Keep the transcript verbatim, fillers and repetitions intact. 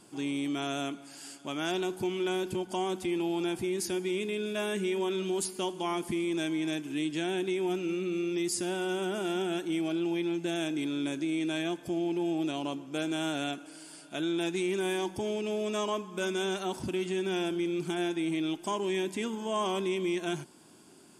عظيما. وما لكم لا تقاتلون في سبيل الله والمستضعفين من الرجال والنساء والولدان الذين يقولون ربنا الذين يقولون ربنا أخرجنا من هذه القرية الظالم أهلها